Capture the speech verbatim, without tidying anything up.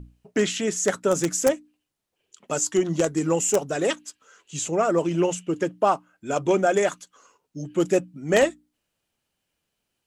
empêcher certains excès parce qu'il y a des lanceurs d'alerte qui sont là. Alors, ils lancent peut-être pas la bonne alerte ou peut-être, mais